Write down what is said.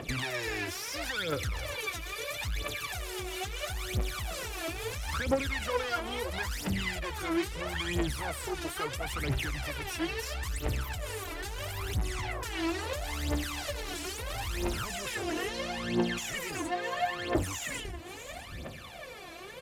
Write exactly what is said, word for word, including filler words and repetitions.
Très bon début de journée à vous. Merci d'être avec nous. Les infos pour faire le point sur l'actualité tout de suite. Radio Chamonix, suivez-nous.